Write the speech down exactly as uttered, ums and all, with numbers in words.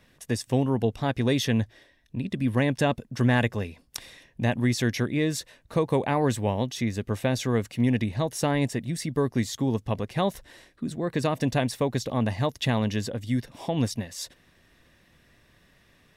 this vulnerable population need to be ramped up dramatically. That researcher is Coco Auerswald. She's a professor of community health science at U C Berkeley's School of Public Health, whose work is oftentimes focused on the health challenges of youth homelessness.